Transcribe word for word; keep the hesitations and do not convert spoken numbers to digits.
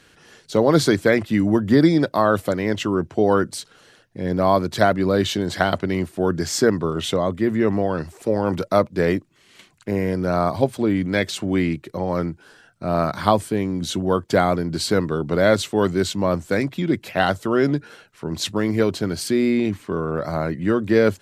So I want to say thank you. We're getting our financial reports and all the tabulation is happening for December. So I'll give you a more informed update and uh, hopefully next week on uh, how things worked out in December. But as for this month, thank you to Catherine from Spring Hill, Tennessee for uh, your gift.